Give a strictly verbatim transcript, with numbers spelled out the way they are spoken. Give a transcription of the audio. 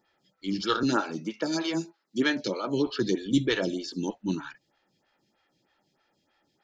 Il Giornale d'Italia diventò la voce del liberalismo monarchico.